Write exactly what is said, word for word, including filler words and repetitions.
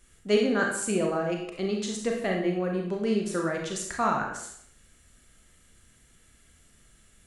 They do not see alike, and each is defending what he believes a righteous cause.